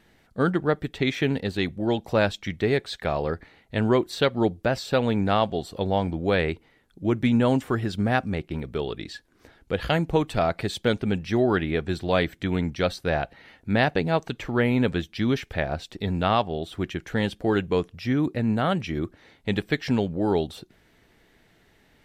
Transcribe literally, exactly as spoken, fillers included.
earned a reputation as a world-class Judaic scholar, and wrote several best-selling novels along the way, would be known for his map-making abilities. But Chaim Potok has spent the majority of his life doing just that, mapping out the terrain of his Jewish past in novels which have transported both Jew and non-Jew into fictional worlds.